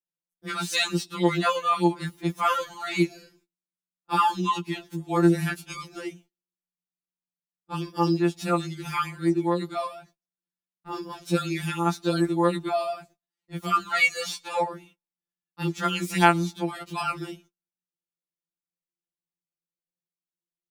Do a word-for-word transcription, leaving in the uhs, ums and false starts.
It was in the story, y'all know, if, if I'm reading, I'm looking for what does it have to do with me. I'm, I'm just telling you how I read the Word of God. I'm, I'm telling you how I study the Word of God. If I'm reading this story, I'm trying to see how does the story apply to me.